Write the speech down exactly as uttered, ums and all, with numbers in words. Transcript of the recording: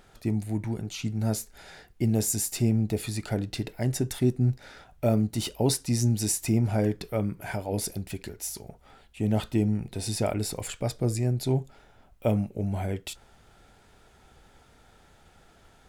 dem, wo du entschieden hast, in das System der Physikalität einzutreten, ähm, dich aus diesem System halt ähm, heraus entwickelst. So. Je nachdem, das ist ja alles auf Spaß basierend so, ähm, um halt